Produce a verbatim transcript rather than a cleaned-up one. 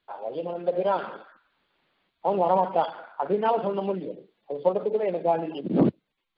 வயமனந்த பிரான் அவன் வரமாட்டான் அப்படின்னாலும் சொல்ல முடியும். அது சொல்றதுக்கு கூட எனக்கு ஆள் இல்லை.